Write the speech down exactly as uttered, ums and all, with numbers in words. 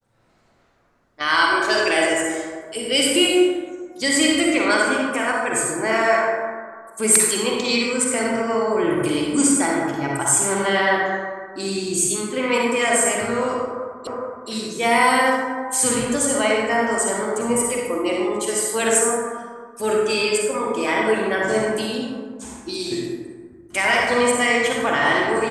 Ah, muchas gracias. Es que yo siento que más bien cada persona pues tiene que ir buscando lo que le gusta, lo que le apasiona y simplemente hacerlo y ya solito se va a ir dando, o sea, no tienes que poner mucho esfuerzo porque es como que algo innato en ti y cada quien está hecho para algo